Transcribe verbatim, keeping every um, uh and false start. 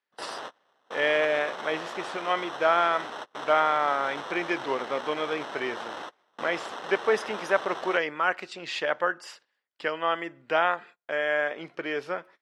É, mas esqueci o nome da, da empreendedora, da dona da empresa. Mas depois, quem quiser, procura aí Marketing Shepherds, que é o nome da é, empresa,